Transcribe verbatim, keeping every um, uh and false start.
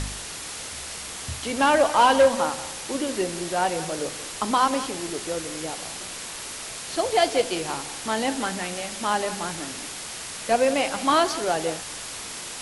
ဒီမှာတော့အားလုံးဟာဥဒုဇဉ်လူသားတွေမဟုတ်လို့အမှားမရှိဘူးလို့ပြောလို့မရပါဘူးဆုံးဖြတ်ချက်တွေဟာမှန်လဲမှန်နိုင်တယ်မှားလဲမှားနိုင်တယ်ဒါပေမဲ့အမှားဆိုတာလဲ